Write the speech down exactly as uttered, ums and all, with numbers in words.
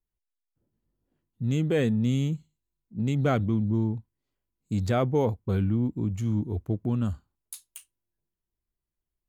Níbẹ̀ ní nígbà gbogbo ìjábọ̀ pẹ̀lú ojú òpópónà.